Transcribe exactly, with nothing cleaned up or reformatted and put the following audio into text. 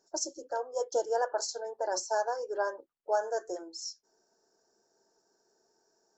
especificar on viatjaria la persona interessada i durant quant de temps.